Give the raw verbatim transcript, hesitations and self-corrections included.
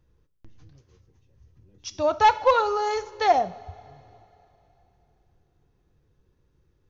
Что такое ЛСД?